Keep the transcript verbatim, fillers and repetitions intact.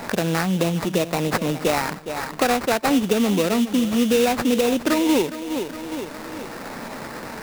renang, dan juga tenis meja. Korea Selatan juga memborong tujuh belas medali perunggu.